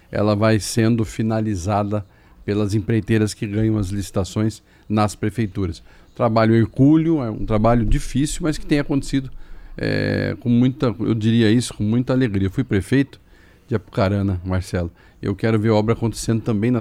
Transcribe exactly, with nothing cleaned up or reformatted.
ela vai sendo finalizada pelas empreiteiras que ganham as licitações nas prefeituras. Trabalho hercúleo, é um trabalho difícil, mas que tem acontecido é, com muita, eu diria isso, com muita alegria. Eu fui prefeito de Apucarana, Marcelo. Eu quero ver a obra acontecendo também na